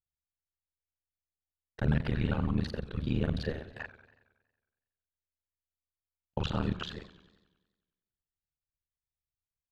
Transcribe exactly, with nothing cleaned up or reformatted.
Tämä kirja on omistettu J M C:lle. Osa yksi.